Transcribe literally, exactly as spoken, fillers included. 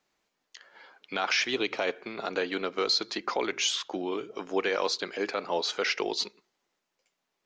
Nach Schwierigkeiten an der University College School wurde er aus dem Elternhaus verstoßen.